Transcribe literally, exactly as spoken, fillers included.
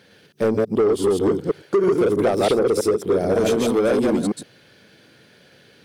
En doğrusu oluyor. Kırıyoruz biraz aşağıda yapılıyor. Aşağıda böyle yemeyiz.